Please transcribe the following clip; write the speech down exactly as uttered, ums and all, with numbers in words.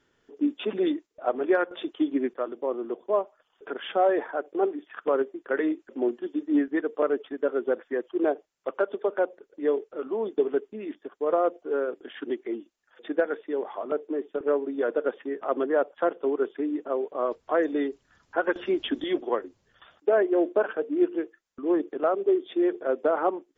چلی عملیات چې کیږي د طالبانو لخوا تر شای حتما استخباراتي کړي موجود دي زیر لپاره چې دغه ظرفیتونه فقط فقط یو لوی دولتي استخبارات شونې کوي چې دغه یو حالت مې سره وړي یا دغه عملیات سره ورسي او پایلې هغه شي چې دی غواړي دا یو برخه دی لوی پلان دی چې دا هم